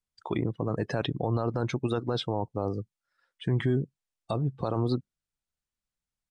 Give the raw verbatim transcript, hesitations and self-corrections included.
Bitcoin falan, Ethereum, onlardan çok uzaklaşmamak lazım. Çünkü abi paramızı